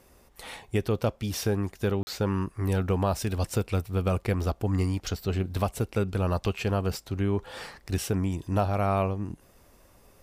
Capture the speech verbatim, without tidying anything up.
Je to ta píseň, kterou jsem měl doma asi dvacet let ve velkém zapomnění, přestože dvacet let byla natočena ve studiu, kdy jsem ji nahrál